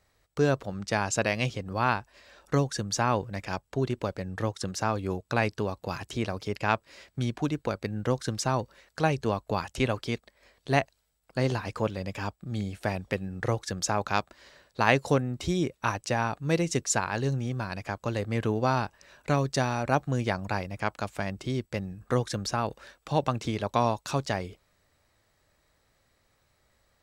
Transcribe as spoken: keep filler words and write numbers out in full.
เพื่อผมจะแสดงให้เห็นว่าโรคซึมเศร้านะครับผู้ที่ป่วยเป็นโรคซึมเศร้าอยู่ใกล้ตัวกว่าที่เราคิดครับมีผู้ที่ป่วยเป็นโรคซึมเศร้าใกล้ตัวกว่าที่เราคิดและหลายๆคนเลยนะครับมีแฟนเป็นโรคซึมเศร้าครับหลายคนที่อาจจะไม่ได้ศึกษาเรื่องนี้มานะครับก็เลยไม่รู้ว่าเราจะรับมืออย่างไรนะครับกับแฟนที่เป็นโรคซึมเศร้าเพราะบางทีเราก็เข้าใจ